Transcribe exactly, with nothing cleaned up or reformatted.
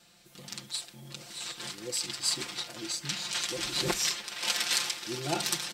Das interessiert mich alles nicht. Ich werde mich jetzt die Nacken